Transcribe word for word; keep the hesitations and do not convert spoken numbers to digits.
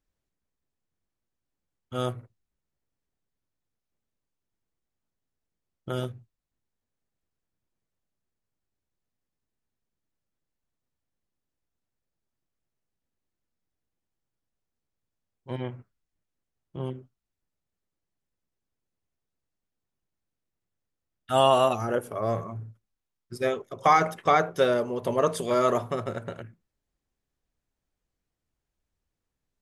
اه. اه. اه. اه. اه. اه عارفها، اه اه. زي قاعة قاعة مؤتمرات صغيرة.